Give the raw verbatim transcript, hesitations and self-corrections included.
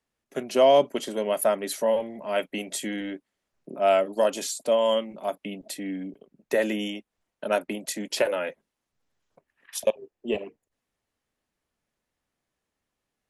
Punjab, which is where my family's from. I've been to uh, Rajasthan. I've been to Delhi, and I've been to Chennai. So yeah,